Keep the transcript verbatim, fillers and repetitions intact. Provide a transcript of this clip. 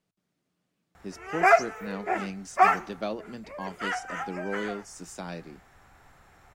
His portrait now hangs in the Development Office of the Royal Society.